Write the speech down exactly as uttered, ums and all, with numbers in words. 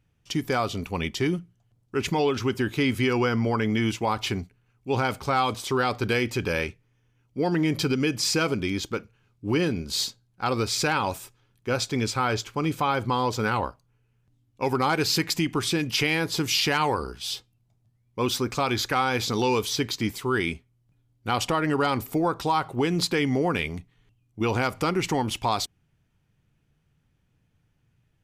two thousand twenty-two. Rich Mollers with your K V O M Morning News Watch, and we'll have clouds throughout the day today. Warming into the mid seventies, but winds out of the south gusting as high as twenty-five miles an hour. Overnight, a sixty percent chance of showers. Mostly cloudy skies and a low of sixty-three. Now starting around four o'clock Wednesday morning, we'll have thunderstorms possible.